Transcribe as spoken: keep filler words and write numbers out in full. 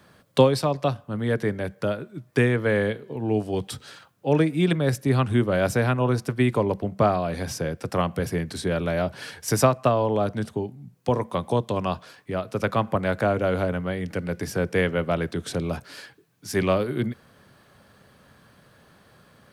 Toisaalta mä mietin, että T V-luvut oli ilmeisesti ihan hyvä ja sehän oli sitten viikonlopun pääaihe se, että Trump esiintyi siellä ja se saattaa olla, että nyt kun porukka on kotona ja tätä kampanjaa käydään yhä enemmän internetissä ja T V-välityksellä, sillä